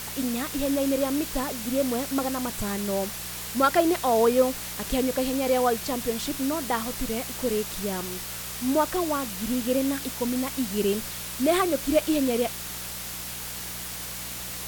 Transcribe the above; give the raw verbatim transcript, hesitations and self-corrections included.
inya ihenya-inĩ rĩa mita ngiri ĩmwe magana matano. Mwaka-inĩ o ũyũ akĩhanyũka ihenya rĩa World Championship no ndahotire kũrĩkia. Mwaka wa ngiri igĩrĩ na ikũmi na igĩrĩ nĩ hanyũkire ihenya rĩa